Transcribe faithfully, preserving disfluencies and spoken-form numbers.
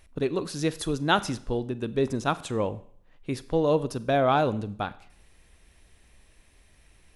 But it looks as if 'twas Natty's pull did the business after all. He's pulled over to Bear Island and back.